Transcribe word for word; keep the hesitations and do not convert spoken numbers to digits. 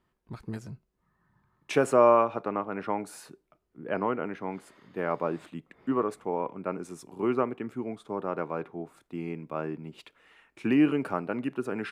Macht mehr Sinn. Cesar hat danach eine Chance, erneut eine Chance. Der Ball fliegt über das Tor und dann ist es Röser mit dem Führungstor, da der Waldhof den Ball nicht klären kann. Dann gibt es eine